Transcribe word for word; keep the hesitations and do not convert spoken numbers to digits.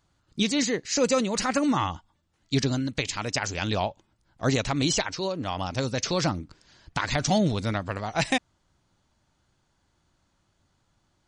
你这是社交牛叉症吗？一直跟被查的驾驶员聊，而且他没下车，你知道吗？他又在车上打开窗户在那叭叭叭。哎